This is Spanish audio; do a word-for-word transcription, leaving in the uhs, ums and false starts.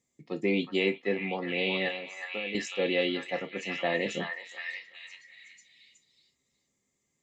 tipos de billetes, monedas, toda la historia ahí está representada en eso.